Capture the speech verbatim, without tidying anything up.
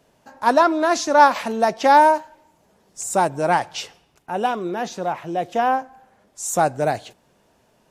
الم نشرح لک صدرک، الم نشرح لک صدرک.